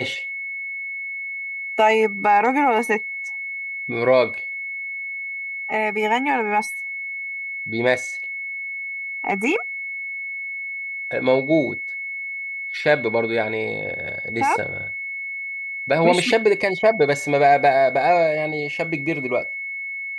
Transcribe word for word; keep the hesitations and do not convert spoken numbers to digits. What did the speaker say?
ماشي. طيب راجل ولا ست؟ راجل. آه بيغني ولا بيمثل؟ بيمثل. قديم؟ موجود. شاب برضو يعني آه، شاب؟ لسه ما. بقى هو مش مش شاب، ده كان شاب بس ما بقى بقى بقى يعني شاب كبير دلوقتي.